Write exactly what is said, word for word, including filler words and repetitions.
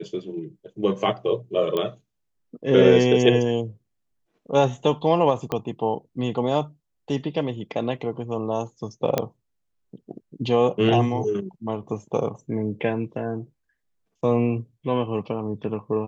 Eso es un, es un buen facto, la verdad. Pero es que sí, Eh, o sea, esto como lo básico, tipo, mi comida típica mexicana creo que son las tostadas. Yo amo mm, comer tostadas, me encantan, son lo mejor para mí, te lo juro.